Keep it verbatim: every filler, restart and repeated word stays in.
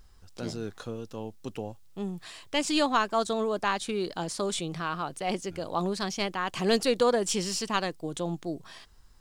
但是科都不多。嗯，但是幼华高中如果大家去呃搜寻它哈，在这个网络上，现在大家谈论最多的其实是它的国中部。